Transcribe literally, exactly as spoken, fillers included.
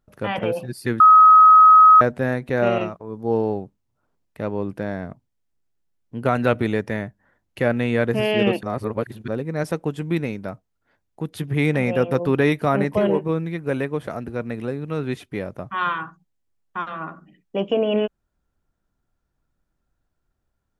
करते अरे। हैं शिव। कहते हैं क्या हम्म। वो, क्या बोलते हैं, गांजा पी लेते हैं। क्या नहीं यार, ऐसी चीजें तो हम्म। सुना सुना कुछ भी था, लेकिन ऐसा कुछ भी नहीं था। कुछ भी नहीं था, अरे वो धतूरे की कहानी थी, उनको। वो भी उनके गले को शांत करने के लिए उन्होंने विष पिया था। हाँ। हाँ। लेकिन इन